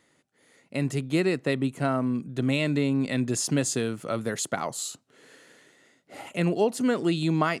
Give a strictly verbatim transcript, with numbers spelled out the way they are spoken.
And to get it, they become demanding and dismissive of their spouse. And ultimately, you might